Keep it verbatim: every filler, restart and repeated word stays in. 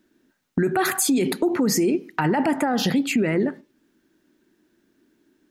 Le parti est opposé à l'abattage rituel.